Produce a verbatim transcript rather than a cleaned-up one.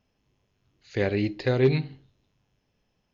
Verräterin!